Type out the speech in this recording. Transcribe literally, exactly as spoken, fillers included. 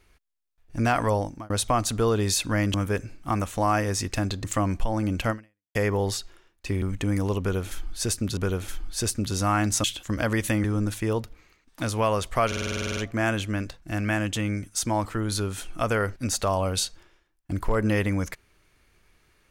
In that role, my responsibilities range a bit on the fly, as you tend to do, from pulling and terminating cables to doing a little bit of systems, a bit of system design, from everything to do in the field, as well as project management and managing small crews of other installers and coordinating with